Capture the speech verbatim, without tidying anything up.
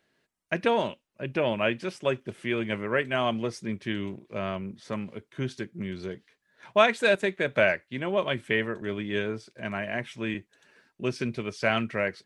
I don't. I don't. I just like the feeling of it. Right now, I'm listening to um, some acoustic music. Well, actually, I take that back. You know what my favorite really is? And I actually listen to the soundtracks